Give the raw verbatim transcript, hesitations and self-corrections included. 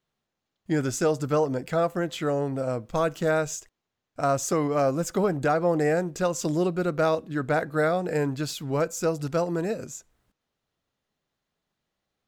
you know, the Sales Development Conference, your own uh, podcast. Uh, so uh, let's go ahead and dive on in. Tell us a little bit about your background and just what sales development is.